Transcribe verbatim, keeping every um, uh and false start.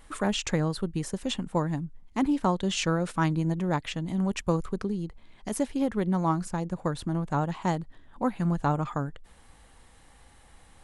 Fresh trails would be sufficient for him, and he felt as sure of finding the direction in which both would lead as if he had ridden alongside the horseman without a head, or him without a heart.